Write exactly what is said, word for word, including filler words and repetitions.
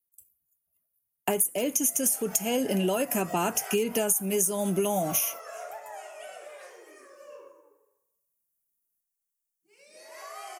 Als ältestes Hotel in Leukerbad gilt das Maison Blanche.